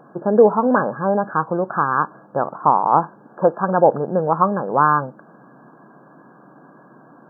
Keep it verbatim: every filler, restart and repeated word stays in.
ดิฉันดูห้องใหม่ให้นะคะคุณลูกค้าเดี๋ยวขอเช็คทางระบบนิดนึงว่าห้องไหนว่าง